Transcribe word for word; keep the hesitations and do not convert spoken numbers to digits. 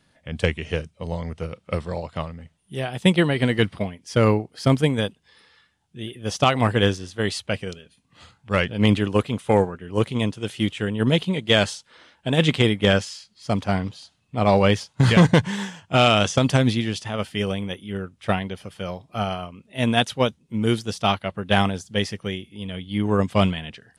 and take a hit along with the overall economy. Yeah, I think you're making a good point. So something that the, the stock market is is very speculative. Right. That means you're looking forward, you're looking into the future, and you're making a guess, an educated guess sometimes, not always. Yeah. uh, sometimes you just have a feeling that you're trying to fulfill. Um, and that's what moves the stock up or down is basically, you know, you were a fund manager.